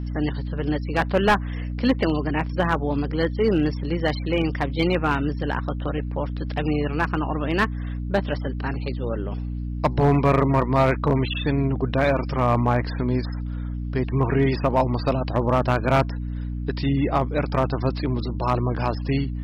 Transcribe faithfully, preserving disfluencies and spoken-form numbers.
سنة خسبنا سيجات الله كلتهم وجنات ذهب ومجلسي مثل ليزا شلين كاب جنيفا مثل أخذ ريبورت أميرنا خنا أربعين بتر سلطان حجوله أبومبر مرمار كوميشن قداء إرترا مايك سميث بيت مغري سبع مسألة عبرات عقرات تي أب إرترا تفتي مزبها المجهزتي